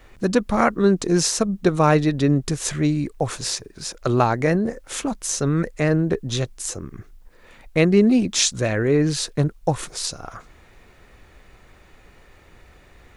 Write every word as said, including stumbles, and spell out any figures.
The department is subdivided into three offices, Lagen, Flotsam, and Jetsam, and in each there is an officer.